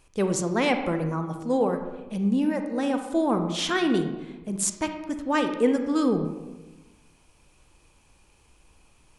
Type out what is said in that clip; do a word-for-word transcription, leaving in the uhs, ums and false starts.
There was a lamp burning on the floor, and near it lay a form, shining and specked with white in the gloom.